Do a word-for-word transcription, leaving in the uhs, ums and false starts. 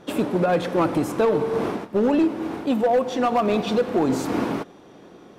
dificuldade com a questão, pule e volte novamente depois.